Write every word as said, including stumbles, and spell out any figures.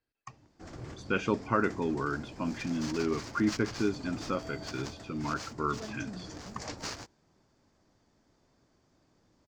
Special particle words function in lieu of prefixes and suffixes to mark verb tense.